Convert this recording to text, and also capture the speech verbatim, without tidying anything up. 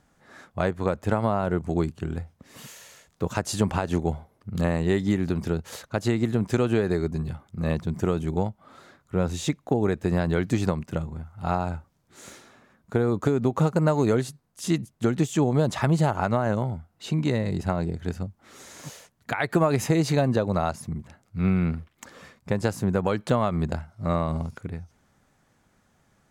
와이프가 드라마를 보고 있길래 또 같이 좀 봐주고, 네, 얘기를 좀 들어, 같이 얘기를 좀 들어줘야 되거든요. 네, 좀 들어주고, 그러면서 씻고 그랬더니 한 열두 시 넘더라고요. 아, 그리고 그 녹화 끝나고 열 시, 열두 시쯤 오면 잠이 잘 안 와요. 신기해, 이상하게. 그래서 깔끔하게 세 시간 자고 나왔습니다. 음, 괜찮습니다. 멀쩡합니다. 어, 그래요.